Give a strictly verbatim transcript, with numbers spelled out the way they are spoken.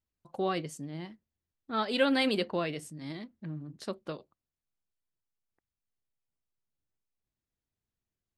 怖いですね。あ、いろんな意味で怖いですね。うん、ちょっと。